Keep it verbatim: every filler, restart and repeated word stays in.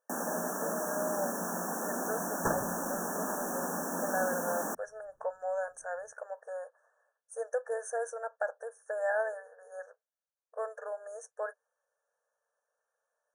¿Sabes? Como que siento que esa es una parte fea de vivir con roomies porque